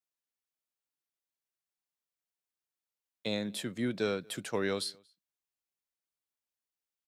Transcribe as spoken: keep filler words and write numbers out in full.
And to view the tutorials